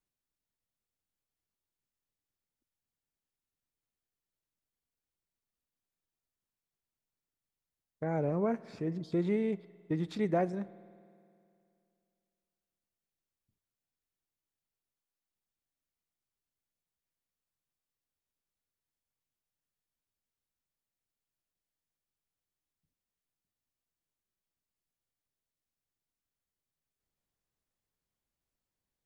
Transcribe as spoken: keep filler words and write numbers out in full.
Caramba, cheio de, cheio de, cheio de utilidades, né?